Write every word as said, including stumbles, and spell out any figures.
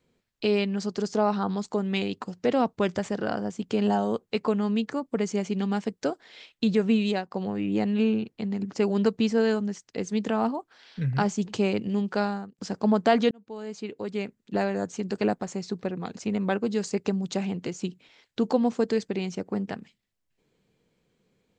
Eh, nosotros trabajamos con médicos, pero a puertas cerradas, así que el lado económico, por decir así, no me afectó. Y yo vivía, como vivía en el, en el segundo piso de donde es, es mi trabajo, Ujú. así que nunca, o sea, como tal, yo no puedo decir, oye, la verdad siento que la pasé súper mal. Sin embargo, yo sé que mucha gente sí. ¿Tú cómo fue tu experiencia? Cuéntame.